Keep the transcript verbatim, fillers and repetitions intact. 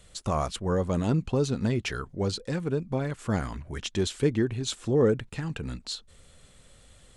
thoughts were of an unpleasant nature was evident by a frown which disfigured his florid countenance.